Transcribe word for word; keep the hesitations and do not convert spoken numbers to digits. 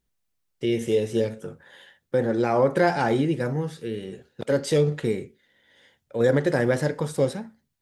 Sí, sí, es cierto. Bueno, la otra ahí, digamos, eh, la otra acción que obviamente también va a ser costosa,